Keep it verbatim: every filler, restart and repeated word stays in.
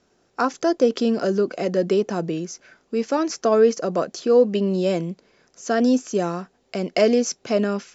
after taking a look at the database we found stories about Teo Bee Yen Sunny Sia and Alice Pennefather